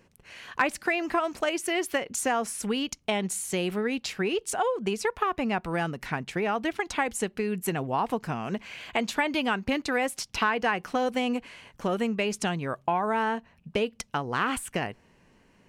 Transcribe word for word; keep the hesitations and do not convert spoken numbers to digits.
Ice cream cone places that sell sweet and savory treats. Oh, these are popping up around the country. All different types of foods in a waffle cone. And trending on Pinterest, tie-dye clothing, clothing based on your aura, baked Alaska.